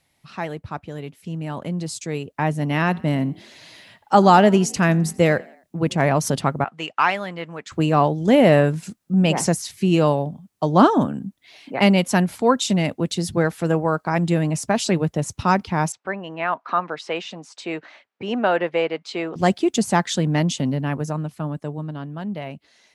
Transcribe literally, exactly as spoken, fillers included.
highly populated female industry as an admin, a lot of these times there, which I also talk about, the island in which we all live makes yeah. us feel alone. Yeah. And it's unfortunate, which is where for the work I'm doing, especially with this podcast, bringing out conversations to be motivated to, like you just actually mentioned, and I was on the phone with a woman on Monday,